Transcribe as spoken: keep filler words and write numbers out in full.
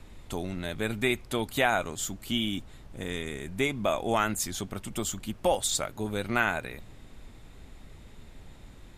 un verdetto chiaro su chi eh, debba o anzi soprattutto su chi possa governare